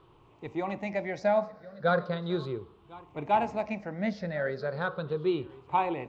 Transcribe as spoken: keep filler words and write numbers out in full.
If you only think of yourself, God can't use you. But God is looking for missionaries that happen to be pilots,